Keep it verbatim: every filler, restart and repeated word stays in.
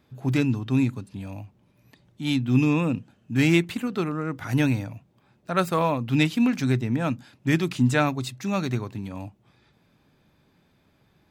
고된 노동이거든요. 이 눈은 뇌의 피로도를 반영해요. 따라서 눈에 힘을 주게 되면 뇌도 긴장하고 집중하게 되거든요.